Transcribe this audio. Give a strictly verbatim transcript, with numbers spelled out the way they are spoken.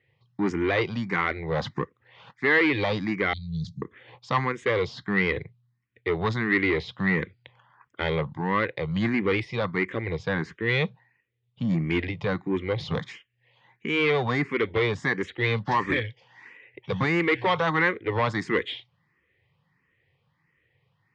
It was lightly guarding Westbrook. Very lightly guarding Westbrook. Someone said a screen. It wasn't really a screen. And LeBron, immediately when he see that boy coming to set a screen, he immediately tell Kuzma switch. He ain't even wait for the boy to set the screen properly. The boy ain't make contact with him, LeBron say switch.